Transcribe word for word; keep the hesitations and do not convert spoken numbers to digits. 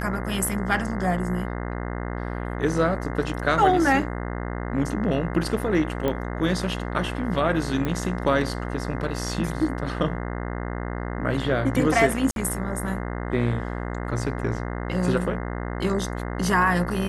acaba conhecendo vários lugares, né? Exato, tá de carro Bom, ali. né? Muito bom. Por isso que eu falei, tipo, eu conheço acho, acho que vários e nem sei quais, porque são parecidos e tal. Mas já. E tem praias lindíssimas, né? Tem, com certeza. Eu, Você já foi? Eu já, eu conheci